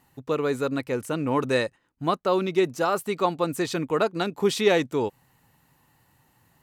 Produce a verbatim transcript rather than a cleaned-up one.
ಸೂಪರ್ವೈಸರ್ನ ಕೆಲ್ಸನ್ ನೋಡ್ದೆ ಮತ್ ಅವ್ನಿಗೆ ಜಾಸ್ತಿ ಕಾಂಪನ್ಸೇಷನ್ ಕೊಡಕ್ ನಂಗ್ ಖುಷಿ ಆಯ್ತು.